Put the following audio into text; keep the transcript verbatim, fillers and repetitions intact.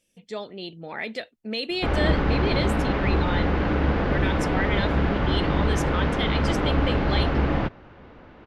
don't need more. I don't, maybe it does, maybe it is teetering on we're not smart enough and we need all this content. I just think they like